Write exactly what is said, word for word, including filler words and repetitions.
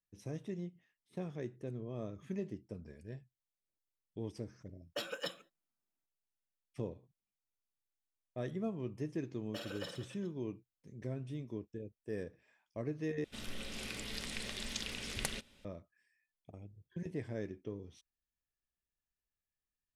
最初に上海行ったのは船で行ったんだよね。大阪から。そう。あ、今も出てると思うけど、蘇州号、鑑真号ってやって、あれで、あの船で入ると、